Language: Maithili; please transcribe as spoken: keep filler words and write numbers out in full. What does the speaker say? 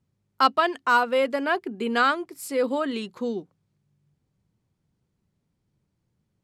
अपन आवेदनक दिनांक सेहो लिखू।